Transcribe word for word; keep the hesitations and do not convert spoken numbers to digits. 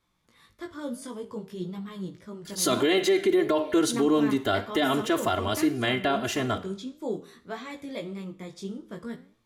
thấp hơn so với cùng kỳ năm hai nghìn không trăm hai mươi mốt. सगळें जे कितें doctors बरोवन दितात ते आमच्या फार्मासीत मेळटा अशें ना. Thủ tướng Chính phủ và hai tư lệnh ngành tài chính và kế hoạch